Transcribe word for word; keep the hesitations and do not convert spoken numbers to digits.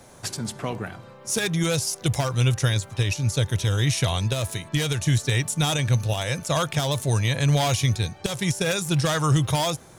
assistance program, said U S Department of Transportation Secretary Sean Duffy. The other two states not in compliance are California and Washington. Duffy says the driver who caused